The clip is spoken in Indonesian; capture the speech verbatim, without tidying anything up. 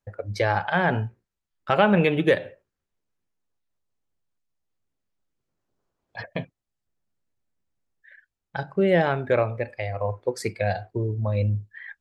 Kerjaan. Kakak main game juga? Aku ya hampir-hampir kayak Roblox sih Kak. Aku main